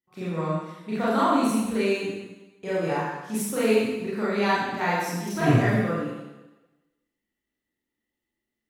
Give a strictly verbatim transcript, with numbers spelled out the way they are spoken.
Kim Wrong, because not only is he played Ilya, he's played the Korean guy too. He's played mm. everybody.